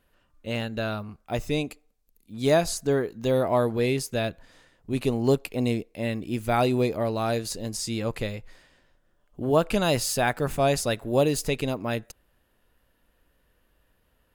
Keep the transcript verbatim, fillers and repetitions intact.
And um, I think, yes, there there are ways that we can look and, and evaluate our lives and see, okay, what can I sacrifice? Like, what is taking up my